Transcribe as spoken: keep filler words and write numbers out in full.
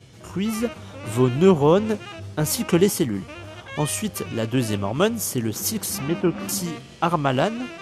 détruisent vos neurones ainsi que les cellules. Ensuite, la deuxième hormone, c'est le six-méthoxyharmalane